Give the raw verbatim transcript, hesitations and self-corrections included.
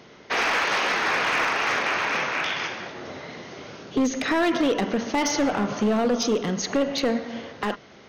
He is currently a professor of theology and scripture at